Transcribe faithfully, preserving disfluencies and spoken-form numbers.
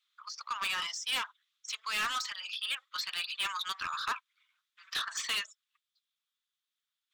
justo como yo decía, si pudiéramos elegir, pues elegiríamos no trabajar. Entonces,